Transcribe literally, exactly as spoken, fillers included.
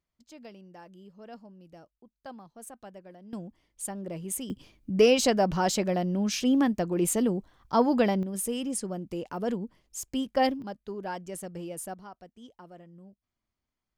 ಚರ್ಚೆಗಳಿಂದಾಗಿ ಹೊರಹೊಮ್ಮಿದ ಉತ್ತಮ ಹೊಸ ಪದಗಳನ್ನು ಸಂಗ್ರಹಿಸಿ ದೇಶದ ಭಾಷೆಗಳನ್ನು ಶ್ರೀಮಂತಗೊಳಿಸಲು ಅವುಗಳನ್ನು ಸೇರಿಸುವಂತೆ ಅವರು ಸ್ಪೀಕರ್ ಮತ್ತು ರಾಜ್ಯಸಭೆಯ ಸಭಾಪತಿ ಅವರನ್ನು